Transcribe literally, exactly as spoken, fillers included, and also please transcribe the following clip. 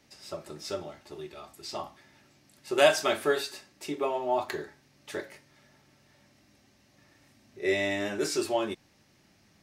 something similar to lead off the song. So that's my first T-Bone Walker trick. And this is one